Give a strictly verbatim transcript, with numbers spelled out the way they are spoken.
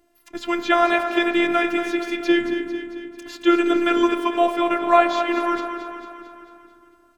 It's when John F. Kennedy in nineteen sixty-two stood in the middle of the football field at Rice University